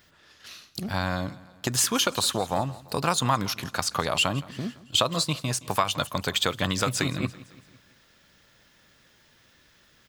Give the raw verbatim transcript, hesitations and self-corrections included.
Kiedy słyszę to słowo, to od razu mam już kilka skojarzeń. Żadno z nich nie jest poważne w kontekście organizacyjnym.